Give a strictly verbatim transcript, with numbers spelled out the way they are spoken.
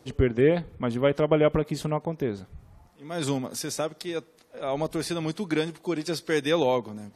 de perder, mas a gente vai trabalhar para que isso não aconteça. E mais uma, você sabe que há uma torcida muito grande para o Corinthians perder logo, né?